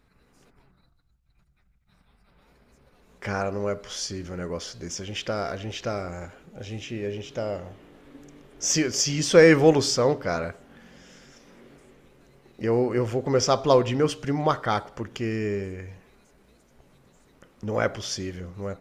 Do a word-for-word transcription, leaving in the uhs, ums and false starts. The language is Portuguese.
Cara, não é possível um negócio desse. A gente tá. A gente tá. A gente. A gente tá. Se, se isso é evolução, cara, eu, eu vou começar a aplaudir meus primos macacos, porque não é possível, não é